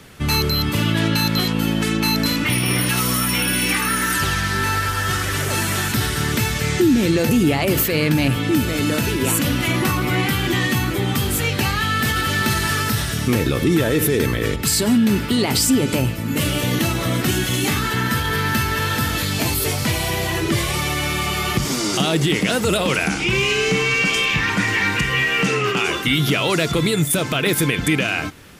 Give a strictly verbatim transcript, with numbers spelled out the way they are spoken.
Melodía F M. Melodía. Melodía F M. Son las siete. Ha llegado la hora. Aquí y ahora comienza Parece Mentira